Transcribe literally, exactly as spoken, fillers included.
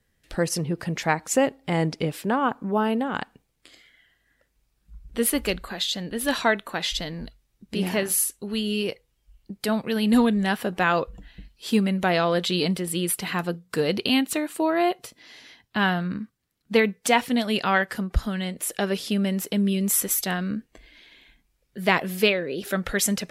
person who contracts it? And if not, why not? This is a good question. This is a hard question because yeah. we don't really know enough about human biology and disease to have a good answer for it. Um, there definitely are components of a human's immune system that vary from person to